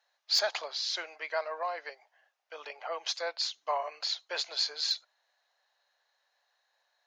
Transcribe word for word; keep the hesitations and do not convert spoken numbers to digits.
Settlers soon began arriving, building homesteads, barns, businesses,